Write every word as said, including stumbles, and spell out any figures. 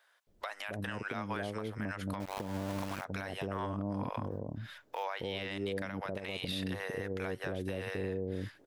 Bañarte en un lago es más o menos como, como la playa, ¿no? O, o allí en Nicaragua tenéis eh, playas de,